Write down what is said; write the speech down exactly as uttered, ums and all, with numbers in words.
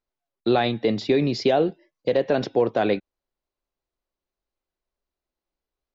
La intenció inicial era transportar l'exèrcit